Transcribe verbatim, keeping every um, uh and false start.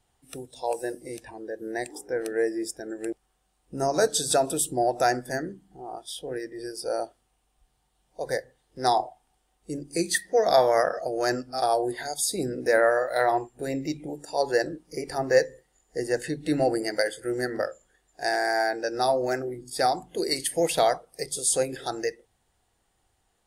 two thousand eight hundred. Next, the resistance. Now let's jump to small time frame. Uh, sorry, this is uh, okay. Now in H four hour, when uh, we have seen there are around twenty-two thousand eight hundred is a fifty moving average. Remember, and now when we jump to H four chart, it's showing one hundred.